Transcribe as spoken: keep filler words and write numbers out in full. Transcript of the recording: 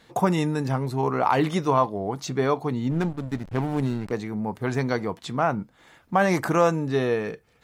에어컨이 있는 장소를 알기도 하고 집에 에어컨이 있는 분들이 대부분이니까 지금 뭐 별 생각이 없지만 만약에 그런 이제